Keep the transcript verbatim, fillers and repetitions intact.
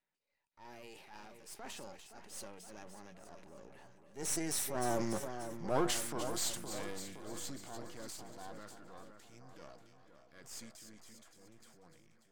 I have a special episode that I wanted to upload. This is from March first when Ghostly Podcast and Bob After Dark teamed up at C two E two twenty twenty.